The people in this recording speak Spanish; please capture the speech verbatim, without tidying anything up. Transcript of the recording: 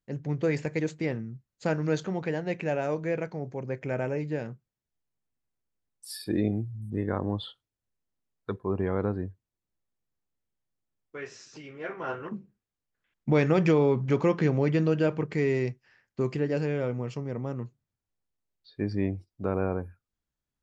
el punto de vista que ellos tienen. O sea, no, no es como que hayan declarado guerra como por declararla y ya. Sí, digamos, se podría ver así. Pues sí, mi hermano. Bueno, yo, yo creo que yo me voy yendo ya porque tengo que ir allá a hacer el almuerzo, mi hermano. Sí, sí, dale, dale.